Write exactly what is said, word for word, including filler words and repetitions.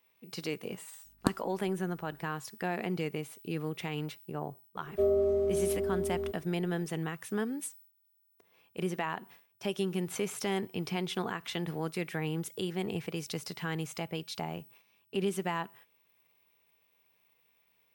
to do this. Like all things on the podcast, go and do this. You will change your life. This is the concept of minimums and maximums. It is about taking consistent, intentional action towards your dreams, even if it is just a tiny step each day. It is about